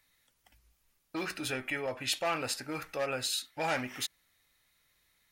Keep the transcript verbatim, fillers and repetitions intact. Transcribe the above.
Õhtusöök jõuab hispaanlaste kõhtu alles vahemikus